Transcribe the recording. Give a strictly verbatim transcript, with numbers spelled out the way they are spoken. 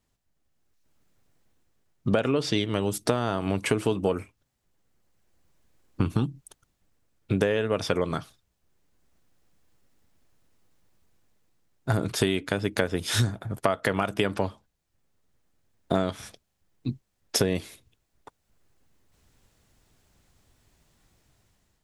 Verlo sí, me gusta mucho el fútbol. Ujú. Del Barcelona. Ah, sí, casi, casi. Para quemar tiempo. Ah, sí.